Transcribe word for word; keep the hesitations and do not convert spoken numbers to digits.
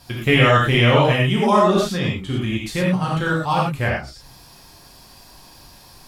K R K O, and you are listening to the Tim Hunter Podcast.